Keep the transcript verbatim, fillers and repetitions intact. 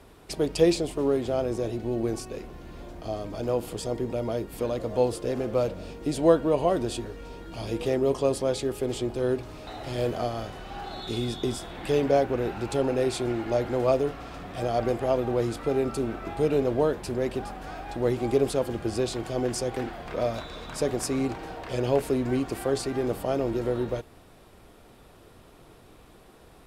Expectations for Rajon is that he will win state. Um, I know for some people that might feel like a bold statement, but he's worked real hard this year. Uh, he came real close last year, finishing third, and uh, he's, he's came back with a determination like no other. And I've been proud of the way he's put into put in the work to make it to where he can get himself in a position, come in second uh, second seed, and hopefully meet the first seed in the final and give everybody.